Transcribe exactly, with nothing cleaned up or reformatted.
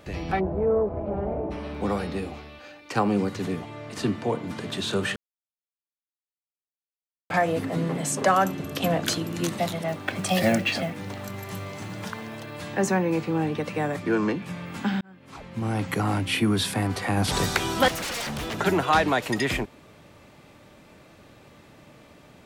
Are you okay? What do I do? Tell me what to do. It's important that you're social. Party, and this dog came up to you. You fed it a potato, potato chip. I was wondering if you wanted to get together. You and me? Uh-huh. My God, she was fantastic. Let's... I couldn't hide my condition.